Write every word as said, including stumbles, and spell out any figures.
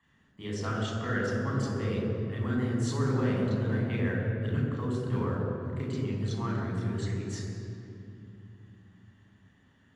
The astonished birds at once obeyed, and when they had soared away into the night air, the Knoot closed the door and continued his wandering through the streets.